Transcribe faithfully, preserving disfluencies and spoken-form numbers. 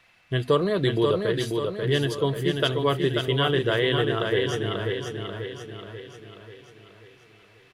Nel torneo di Budapest, Budapest viene sconfitta nei quarti di finale da Elena Vesna.